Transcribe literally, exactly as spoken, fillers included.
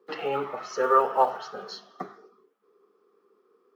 him of several offices.